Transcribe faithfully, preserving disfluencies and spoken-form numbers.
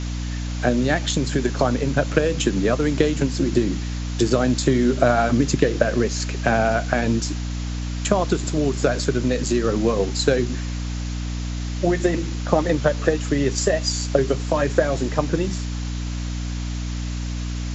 And the action through the climate impact pledge and the other engagements that we do, designed to uh, mitigate that risk uh, and chart us towards that sort of net zero world. So with the climate impact pledge, we assess over five thousand companies